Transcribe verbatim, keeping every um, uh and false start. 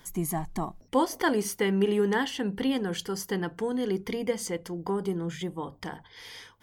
za to. Postali ste milijunašem prije no što ste napunili tridesetu godinu života.